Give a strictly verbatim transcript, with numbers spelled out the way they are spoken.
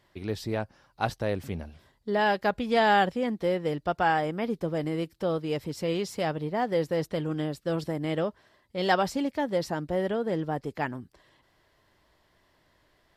Iglesia hasta el final. La capilla ardiente del Papa emérito Benedicto dieciséis se abrirá desde este lunes dos de enero en la Basílica de San Pedro del Vaticano.